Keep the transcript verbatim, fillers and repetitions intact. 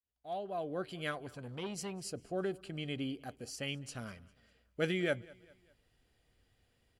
all while working out with an amazing, supportive community at the same time. Whether you have